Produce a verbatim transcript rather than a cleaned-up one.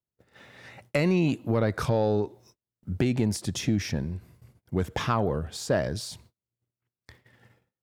Any, what I call, big institution with power says,